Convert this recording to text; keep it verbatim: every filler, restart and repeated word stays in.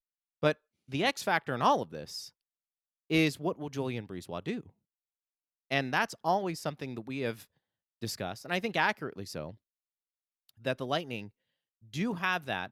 But the X factor in all of this is, what will Julien Brisebois do? And that's always something that we have discussed, and I think accurately so, that the Lightning do have that